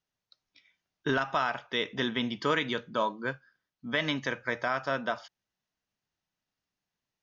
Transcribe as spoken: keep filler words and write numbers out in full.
La parte del venditore di hot dog venne interpretata da